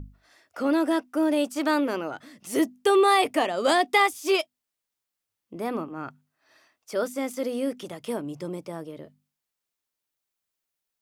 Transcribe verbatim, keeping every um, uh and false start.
この学校で一番なのはずっと前から私。でもまあ挑戦する勇気だけは認めてあげる。